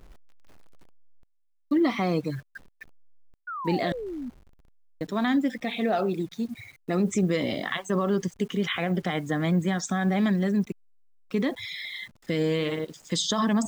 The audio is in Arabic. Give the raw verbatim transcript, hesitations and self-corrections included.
كل حاجة بالأغاني. طب انا عندي فكرة حلوة قوي ليكي. لو انت ب... عايزة برضو تفتكري الحاجات بتاعت زمان دي، اصلا دايما لازم تك- كده في في الشهر مثلا